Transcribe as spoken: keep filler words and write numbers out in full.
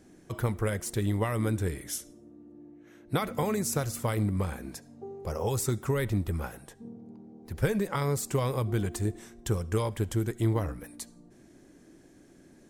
how complex the environment is. Not only satisfying demand, but also creating demand, depending on a strong ability to adapt to the environment.